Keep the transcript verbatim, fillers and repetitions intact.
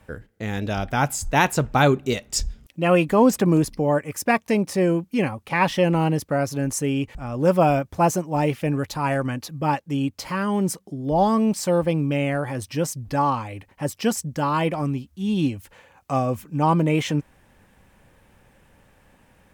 And uh, that's that's about it. Now he goes to Mooseport expecting to, you know, cash in on his presidency, uh, live a pleasant life in retirement. But the town's long-serving mayor has just died, has just died on the eve of nomination.